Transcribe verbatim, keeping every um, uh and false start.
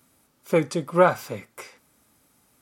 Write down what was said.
photographic